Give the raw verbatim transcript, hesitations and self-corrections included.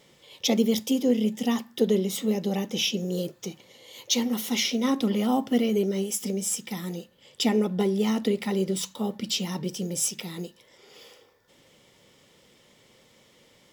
Ci ha divertito il ritratto delle sue adorate scimmiette, ci hanno affascinato le opere dei maestri messicani, ci hanno abbagliato i caleidoscopici abiti messicani.